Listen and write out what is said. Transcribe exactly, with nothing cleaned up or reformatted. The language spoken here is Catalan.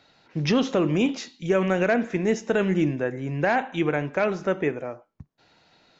Just al mig hi ha una gran finestra amb llinda, llindar i brancals de pedra.